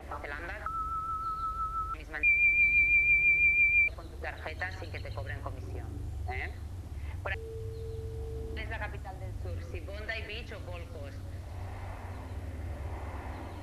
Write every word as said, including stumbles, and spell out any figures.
cancelando misma con tu tarjeta sin que te cobren comisión. ¿eh? Por aquí es la capital del sur, si Bondi Beach o Gold Coast.